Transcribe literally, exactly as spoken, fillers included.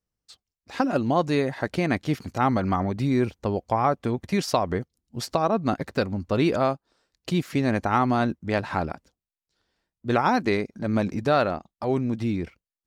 الحلقة الماضية حكينا كيف نتعامل مع مدير توقعاته كتير صعبة، واستعرضنا أكتر من طريقة كيف فينا نتعامل بهالحالات. بالعادة لما الإدارة أو المدير